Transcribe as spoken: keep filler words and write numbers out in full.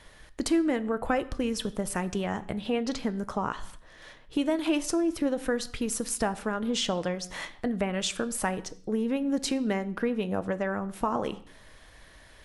The two men were quite pleased with this idea, and handed him the cloth. He then hastily threw the first piece of stuff round his shoulders, and vanished from sight, leaving the two men grieving over their own folly.